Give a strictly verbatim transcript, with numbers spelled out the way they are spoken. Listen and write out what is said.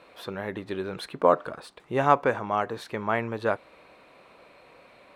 सुना है DJ rhythms की पॉडकास्ट। यहाँ पे हम आर्टिस्ट के माइंड में जा